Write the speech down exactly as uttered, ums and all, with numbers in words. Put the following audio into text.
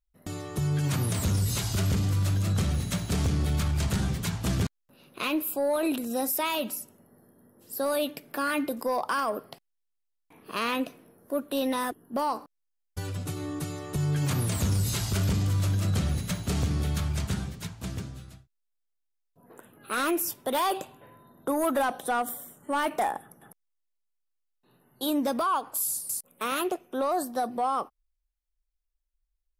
and fold the sides so it can't go out, and put in a box. And spread two drops of water in the box and close the box.